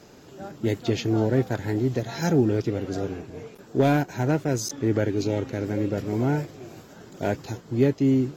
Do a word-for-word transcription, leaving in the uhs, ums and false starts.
یک جشنواره فرهنگی در هر ولایتی برگزار می‌کنیم و هدف از برگزار کردن برنامه تقویت